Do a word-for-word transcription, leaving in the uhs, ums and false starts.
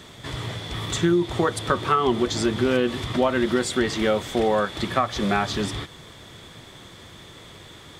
Two quarts per pound, which is a good water to grist ratio for decoction mashes.